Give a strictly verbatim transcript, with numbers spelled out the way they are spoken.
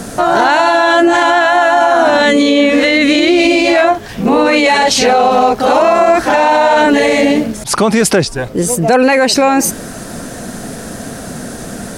a na nim wywija mój Jasio kochany. Skąd jesteście? Z Dolnego Śląska.